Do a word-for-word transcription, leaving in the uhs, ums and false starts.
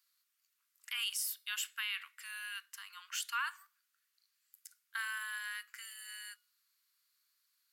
É isso, eu espero que tenham gostado, uh, que